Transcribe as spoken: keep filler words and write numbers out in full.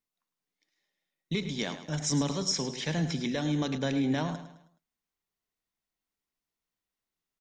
Lidya, tzemreḍ ad tesweḍ kra n tgella i Magdalena.